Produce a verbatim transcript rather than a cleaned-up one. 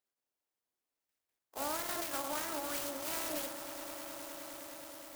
Hola amigo Juan, muy bien.